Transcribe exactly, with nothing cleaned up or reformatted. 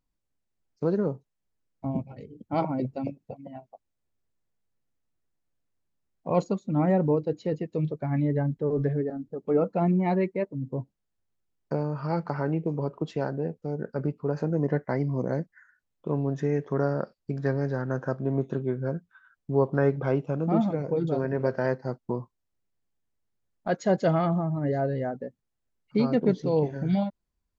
समझ रहे हो? हाँ भाई, हाँ हाँ, एकदम एकदम यार। और सब सुनाओ यार, बहुत अच्छी अच्छी तुम तो कहानियां जानते हो, उदय हो जानते हो। कोई और कहानी याद है क्या तुमको? अ, हाँ, कहानी तो बहुत कुछ याद है, पर अभी थोड़ा सा ना मेरा टाइम हो रहा है। तो मुझे थोड़ा एक जगह जाना था अपने मित्र के घर। वो अपना एक भाई था ना हाँ हाँ, दूसरा, कोई जो बात मैंने नहीं। बताया था आपको। अच्छा अच्छा, हाँ हाँ हाँ, याद है याद है। ठीक हाँ, है तो फिर उसी के तो यहाँ। घूमो।